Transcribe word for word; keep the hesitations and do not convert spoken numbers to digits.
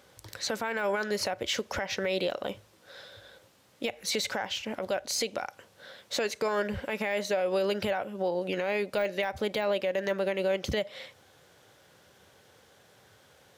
So if I now run this app, it should crash immediately. Yeah, it's just crashed. I've got SigBart. So it's gone. Okay, so we'll link it up. We'll, you know, go to the applet delegate, and then we're going to go into the